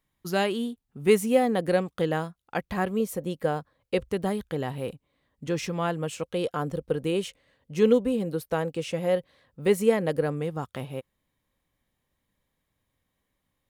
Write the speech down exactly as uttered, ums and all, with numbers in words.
اوزائی ویزیا نگرم قلعہ اٹھارہویں صدی کا ابتدائی قلعہ ہے جو شمال مشرقی آندھرا پردیش، جنوبی ہندوستان کے شہر ویزیا نگرم میں واقع ہے۔